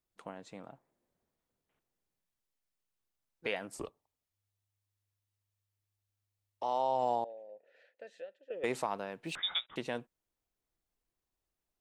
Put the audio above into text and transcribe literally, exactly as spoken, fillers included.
突然醒来。帘子。哦，但实际上这是违法的，必须提前